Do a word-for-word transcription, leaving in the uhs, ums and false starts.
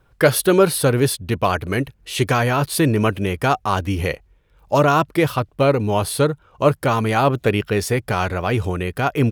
customer service department شکایات سے نمٹنے کا عادی ہے اور آپ کے خط پر مؤثر اور کامیاب طریقے سے کارروائی ہونے کا امکان